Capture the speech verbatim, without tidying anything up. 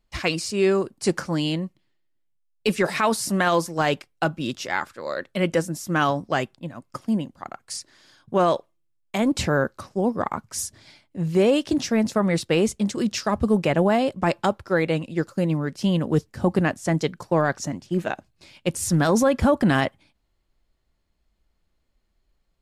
entice you to clean if your house smells like a beach afterward and it doesn't smell like, you know, cleaning products. Well, enter Clorox. They can transform your space into a tropical getaway by upgrading your cleaning routine with coconut-scented Clorox Scentiva. It smells like coconut.